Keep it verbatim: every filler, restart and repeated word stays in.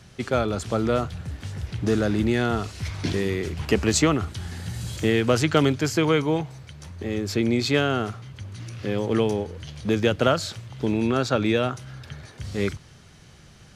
A la espalda de la línea eh, que presiona. Eh, básicamente este juego eh, se inicia eh, o lo, desde atrás con una salida eh,